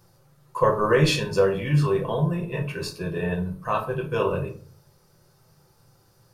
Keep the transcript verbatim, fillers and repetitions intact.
Corporations are usually only interested in profitability.